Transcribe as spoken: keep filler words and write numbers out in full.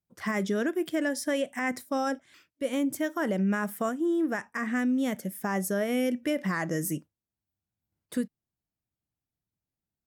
تجارب کلاس‌های اطفال به انتقال مفاهیم و اهمیت فضائل بپردازیم. تو